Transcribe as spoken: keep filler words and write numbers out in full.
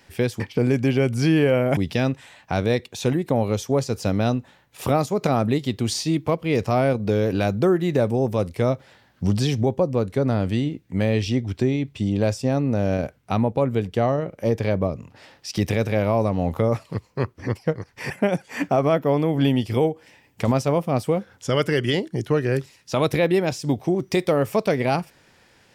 fait, je l'ai déjà dit euh, week-end, avec celui qu'on reçoit cette semaine, François Tremblay, qui est aussi propriétaire de la Dirty Devil Vodka. Je vous dis, je bois pas de vodka dans la vie, mais j'y ai goûté, puis la sienne, euh, elle m'a pas levé le cœur, elle est très bonne. Ce qui est très, très rare dans mon cas. Avant qu'on ouvre les micros, comment ça va, François? Ça va très bien. Et toi, Greg? Ça va très bien, merci beaucoup. Tu es un photographe.